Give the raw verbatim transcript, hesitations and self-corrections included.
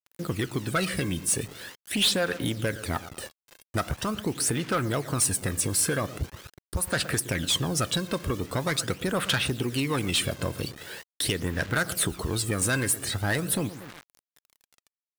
wieku dwaj chemicy, Fischer i Bertrand. Na początku ksylitol miał konsystencję syropu. Postać krystaliczną zaczęto produkować dopiero w czasie drugiej wojny światowej, kiedy na brak cukru związany z trwającą